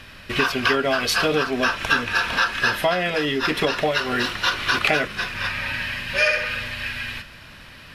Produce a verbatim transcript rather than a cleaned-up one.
You get some dirt on, it still doesn't look good. And finally you get to a point where you kind of